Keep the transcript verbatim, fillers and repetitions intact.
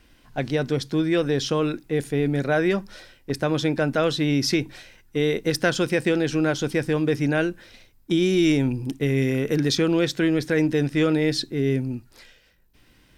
aquí a tu estudio de Sol F M Radio. Estamos encantados y sí, eh, esta asociación es una asociación vecinal y eh, el deseo nuestro y nuestra intención es eh,